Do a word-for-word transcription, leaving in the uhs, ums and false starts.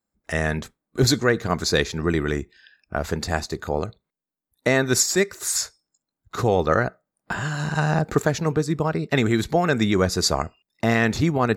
And it was a great conversation, really, really uh, fantastic caller. And the sixth caller, uh, professional busybody. Anyway, he was born in the U S S R, and he wanted